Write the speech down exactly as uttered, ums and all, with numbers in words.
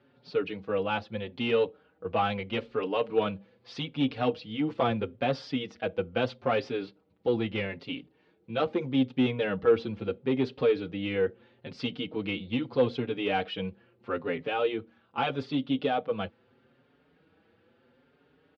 Searching for a last-minute deal or buying a gift for a loved one, SeatGeek helps you find the best seats at the best prices, fully guaranteed. Nothing beats being there in person for the biggest plays of the year, and SeatGeek will get you closer to the action for a great value. I have the SeatGeek app on my